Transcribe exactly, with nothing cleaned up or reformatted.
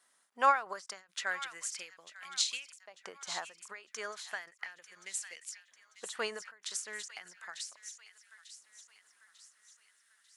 Nora was to have charge of this table, and she expected to have a great deal of fun out of the misfits between the purchasers and the parcels.